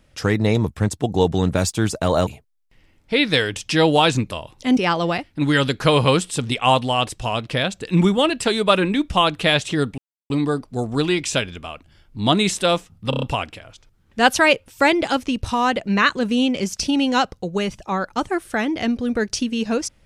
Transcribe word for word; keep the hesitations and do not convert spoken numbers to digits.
Trade name of Principal Global Investors, L L C. Hey there, it's Joe Weisenthal. And Galloway. And we are the co-hosts of the Odd Lots podcast. And we want to tell you about a new podcast here at Bloomberg we're really excited about. Money Stuff, the podcast. That's right. Friend of the pod, Matt Levine, is teaming up with our other friend and Bloomberg T V host,